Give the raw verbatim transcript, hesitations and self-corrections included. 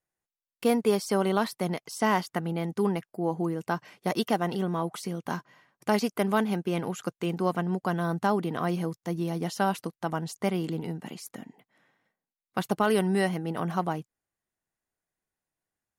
Kenties se oli lasten säästäminen tunnekuohuilta ja ikävän ilmauksilta, tai sitten vanhempien uskottiin tuovan mukanaan taudin aiheuttajia ja saastuttavan steriilin ympäristön. Vasta paljon myöhemmin on havaittu,